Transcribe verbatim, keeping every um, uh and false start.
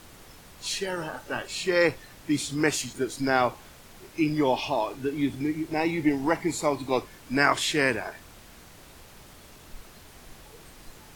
Share out of that. Share this message that's now in your heart, that you've now you've been reconciled to God. Now share that.